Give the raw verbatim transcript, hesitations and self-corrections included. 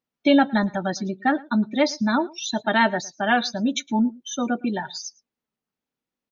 Té la planta basilical amb tres naus separades per arcs de mig punt sobre pilars.